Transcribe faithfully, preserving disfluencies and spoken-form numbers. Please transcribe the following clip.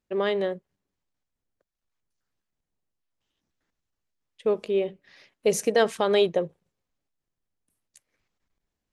Aynen. Çok iyi. Eskiden fanıydım.